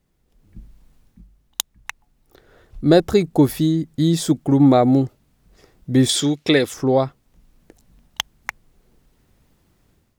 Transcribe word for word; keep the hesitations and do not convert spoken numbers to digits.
Metrik kofi i suklum mamu besu klek flua.